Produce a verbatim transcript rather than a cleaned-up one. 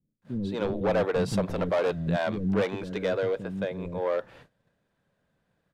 you know, whatever it is, something about it um, rings together with a thing, or